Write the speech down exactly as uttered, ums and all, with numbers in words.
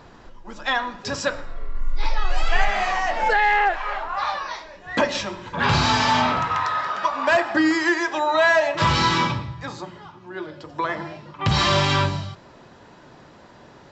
With anticipation. But maybe the rain isn't really to blame.